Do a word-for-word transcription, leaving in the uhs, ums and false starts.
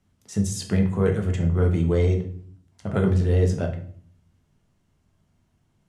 since the Supreme Court overturned Roe v. Wade. Our program today is about